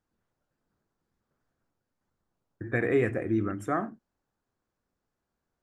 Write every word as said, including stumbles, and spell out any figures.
الترقية تقريبا، صح؟